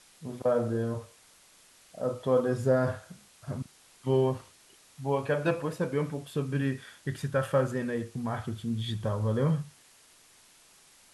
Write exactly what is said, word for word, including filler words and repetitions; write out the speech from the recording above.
Valeu. Atualizar. Boa. Boa. Quero depois saber um pouco sobre o que que você está fazendo aí com marketing digital. Valeu?